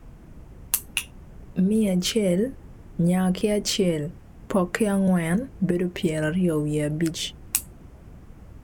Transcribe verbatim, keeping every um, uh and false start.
Mia achiel nyaka achiel, poke ang'wen bedo piero ariyo wiye abich.